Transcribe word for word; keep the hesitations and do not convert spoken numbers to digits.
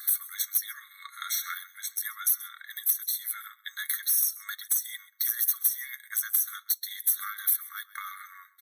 von Vision Zero erscheinen. Vision Zero ist eine Initiative in der Krebsmedizin, die sich zum Ziel gesetzt hat, die Zahl der vermeidbaren